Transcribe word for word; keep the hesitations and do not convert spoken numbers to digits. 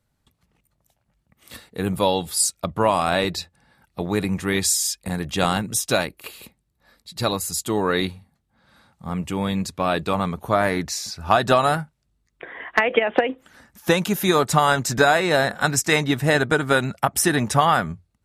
It involves a bride, a wedding dress, and a giant mistake. To tell us the story, I'm joined by Donna McQuaid. Hi, Donna. Hi, Jesse. Thank you for your time today. I understand you've had a bit of an upsetting time.